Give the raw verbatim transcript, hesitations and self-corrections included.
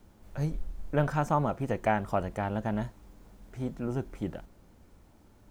เฮ้ยเรื่องค่าซ่อมอ่ะพี่จัดการขอจัดการแล้วกันนะพี่รู้สึกผิดอ่ะ